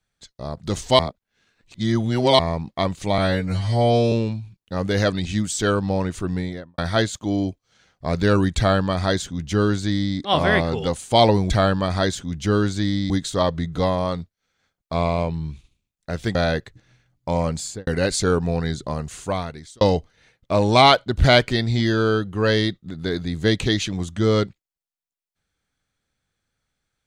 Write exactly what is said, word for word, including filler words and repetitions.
Uh, the father, you know, um, I'm flying home. Uh, they're having a huge ceremony for me at my high school. Uh, they're retiring my high school jersey. Oh, very uh, cool. The following retiring my high school jersey week, so I'll be gone. Um, I think back on Saturday. That ceremony is on Friday. So a lot to pack in here. Great. The, the vacation was good.